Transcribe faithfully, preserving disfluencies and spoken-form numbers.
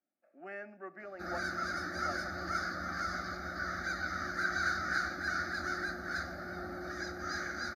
when revealing what he like.